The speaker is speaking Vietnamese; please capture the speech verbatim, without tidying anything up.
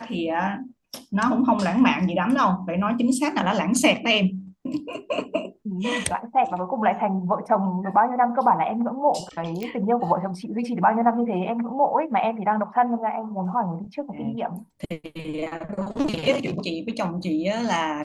thì nó cũng không lãng mạn gì lắm đâu, phải nói chính xác là nó lãng xẹt đó em. Lãng xẹt và cuối cùng lại thành vợ chồng được bao nhiêu năm. Cơ bản là em ngưỡng mộ cái tình yêu của vợ chồng chị duy trì được bao nhiêu năm như thế, em ngưỡng mộ ấy, mà em thì đang độc thân nên là em muốn hỏi người đi trước một kinh nghiệm. Thì đúng nghĩa chuyện chị với chồng chị là